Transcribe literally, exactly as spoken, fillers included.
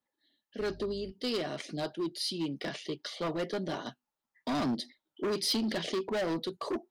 Rydw i'n deall nad wyt ti'n gallu clywed yn dda, ond wyt ti'n gallu gweld y cwp